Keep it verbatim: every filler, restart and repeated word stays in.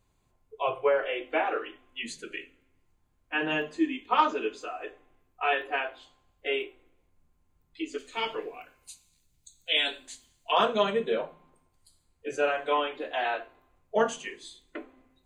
of where a battery used to be. And then to the positive side, I attached a piece of copper wire. And all I'm going to do is that I'm going to add orange juice